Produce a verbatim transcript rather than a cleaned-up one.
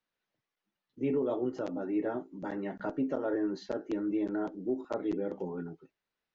Diru-laguntzak badira, baina kapitalaren zati handiena guk jarri beharko genuke.